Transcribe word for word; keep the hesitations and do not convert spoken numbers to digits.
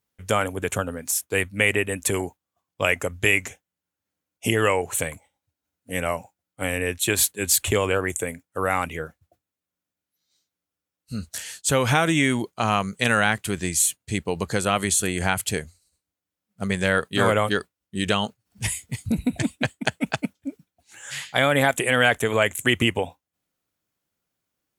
done with the tournaments. They've made it into like a big hero thing, you know, and it just, it's killed everything around here. Hmm. So how do you um, interact with these people? Because obviously you have to. I mean, they're, you're, no, I don't. You're, you don't? I only have to interact with like three people.